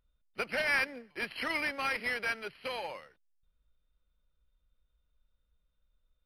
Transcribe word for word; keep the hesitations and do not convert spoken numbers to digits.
The pen is truly mightier than the sword.